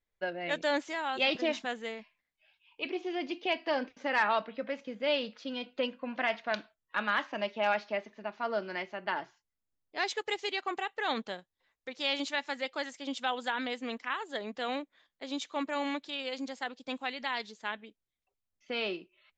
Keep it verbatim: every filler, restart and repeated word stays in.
Eu tô ansiosa e aí, pra gente fazer. E precisa de que tanto, será? Ó, porque eu pesquisei, tinha, tem que comprar, tipo, a, a massa, né? Que eu acho que é essa que você tá falando, né? Essa D A S. Eu acho que eu preferia comprar pronta. Porque a gente vai fazer coisas que a gente vai usar mesmo em casa, então a gente compra uma que a gente já sabe que tem qualidade, sabe? Sei.